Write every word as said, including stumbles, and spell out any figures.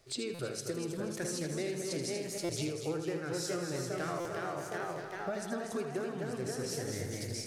Tivas, temos muitas sementes de ordenação mental, mas não cuidamos dessas sementes.